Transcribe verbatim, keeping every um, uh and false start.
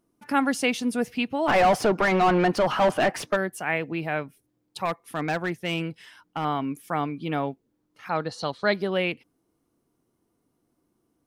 conversations with people. I also bring on mental health experts. I we have talked from everything um, from, you know, how to self-regulate,